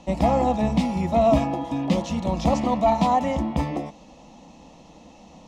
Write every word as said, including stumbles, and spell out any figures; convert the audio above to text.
Make her a believer, but she don't trust nobody.